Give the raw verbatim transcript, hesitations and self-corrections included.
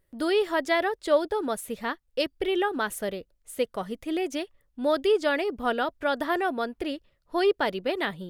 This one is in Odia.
ଦୁଇହଜାର ଚଉଦ ମସିହା ଏପ୍ରିଲ ମାସରେ ସେ କହିଥିଲେ ଯେ ମୋଦୀ ଜଣେ ଭଲ ପ୍ରଧାନମନ୍ତ୍ରୀ ହୋଇପାରିବେ ନାହିଁ ।